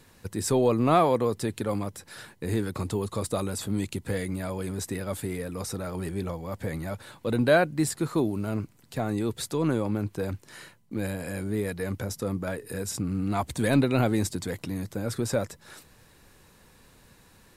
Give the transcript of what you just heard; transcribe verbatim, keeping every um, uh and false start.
i Solna, och då tycker de att huvudkontoret kostar alldeles för mycket pengar och investerar fel och sådär, och vi vill ha våra pengar. Och den där diskussionen kan ju uppstå nu om inte vdn Per Strömberg snabbt vänder den här vinstutvecklingen, utan jag skulle säga att